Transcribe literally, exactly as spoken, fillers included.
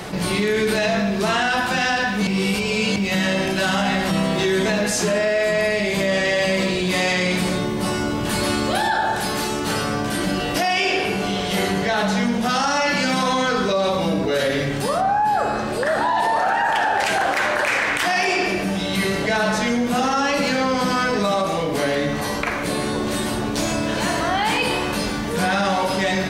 Hear them laugh at me, and I hear them say, hey, hey. Hey, you've got to hide your love away. Hey, you've got to hide your love away. How can